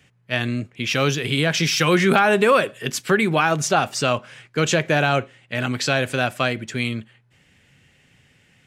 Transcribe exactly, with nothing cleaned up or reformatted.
And he shows he actually shows you how to do it. It's pretty wild stuff. So go check that out. And I'm excited for that fight between